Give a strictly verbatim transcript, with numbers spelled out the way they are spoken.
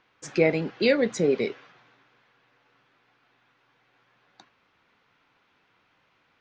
getting irritated.